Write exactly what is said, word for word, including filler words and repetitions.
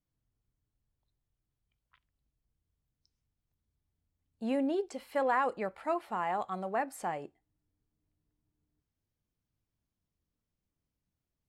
You need to fill out your profile on the website.